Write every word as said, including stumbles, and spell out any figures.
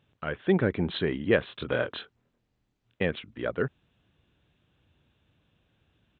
"I think I can say yes to that," answered the other.